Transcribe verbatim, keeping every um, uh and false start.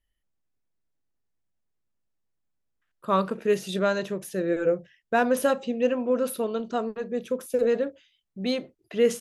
Kanka Prestige'i ben de çok seviyorum. Ben mesela filmlerin burada sonlarını tahmin etmeyi çok severim. Bir